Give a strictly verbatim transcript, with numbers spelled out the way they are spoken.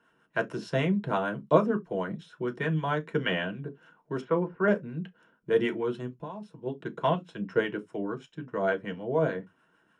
At the same time, other points within my command were so threatened that it was impossible to concentrate a force to drive him away.